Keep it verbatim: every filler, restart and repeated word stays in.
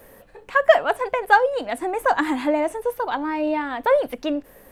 ถ้าเกิดว่าฉันเป็นเจ้าหญิงแล้วฉันไม่เสิร์ฟอาหารทะเลแล้วฉันจะเสิร์ฟอะไรอ่ะเจ้าหญิงจะกิน